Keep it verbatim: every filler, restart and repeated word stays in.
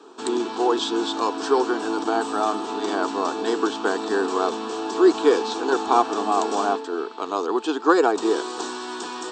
The voices of children in the background. We have uh, neighbors back here who have three kids, and they're popping them out one after another, which is a great idea.